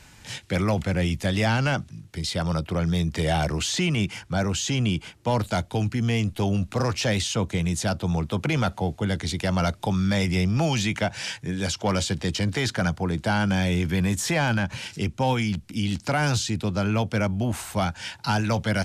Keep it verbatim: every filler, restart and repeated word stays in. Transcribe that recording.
Per l'opera italiana pensiamo naturalmente a Rossini, ma Rossini porta a compimento un processo che è iniziato molto prima con quella che si chiama la commedia in musica, la scuola settecentesca napoletana e veneziana, e poi il, il transito dall'opera buffa all'opera